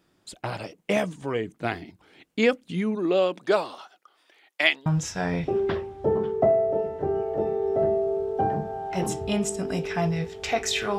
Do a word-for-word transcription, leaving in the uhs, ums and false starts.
It's out of everything. If you love God and... And so it's instantly kind of textural.